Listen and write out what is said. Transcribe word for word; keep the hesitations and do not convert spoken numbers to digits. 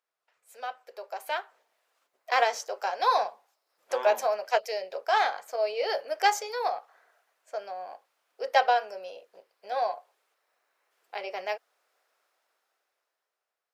スマップとかさ、嵐とかのとか、うん、そのカトゥーンとかそういう昔のその歌番組のあれがな